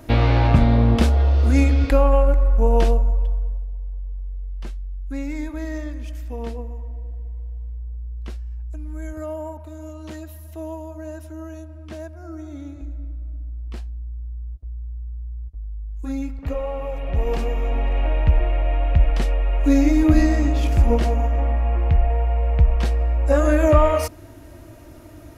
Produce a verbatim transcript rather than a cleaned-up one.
We got what we wished for, and we're all gonna live forever in memory. We got what we wished for, and we're all